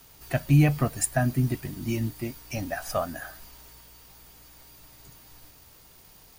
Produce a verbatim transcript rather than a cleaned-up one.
Capilla protestante independiente en la zona.